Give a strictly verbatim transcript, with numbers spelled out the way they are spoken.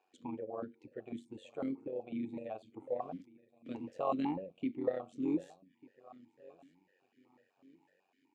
is going to work to produce the stroke that we'll be using as a performance. But until then, keep your arms loose.